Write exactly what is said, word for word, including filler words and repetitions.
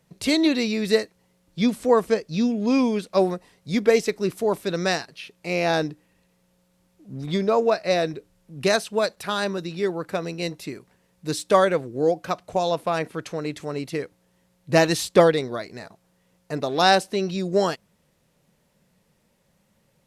continue to use it, you forfeit, you lose, oh, you basically forfeit a match. And you know what, and guess what time of the year we're coming into? The start of World Cup qualifying for twenty twenty-two. That is starting right now. And the last thing you want